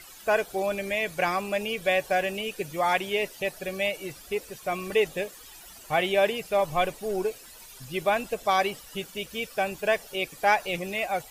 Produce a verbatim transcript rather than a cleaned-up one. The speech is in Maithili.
उत्तर कोण में ब्राह्मणी वैतरणिक ज्वारीय क्षेत्र में स्थित समृद्ध हरियरी सँ भरपूर जीवंत पारिस्थितिकी तंत्रक एकटा एहने